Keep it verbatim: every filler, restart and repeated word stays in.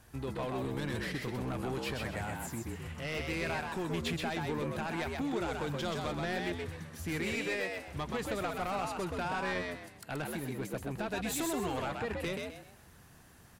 Paolo Gulmeno è uscito con una voce, ragazzi, ed era comicità involontaria pura con Josh Valmelli. Si ride, ma questo ve la farò ascoltare alla fine di questa puntata di solo un'ora, perché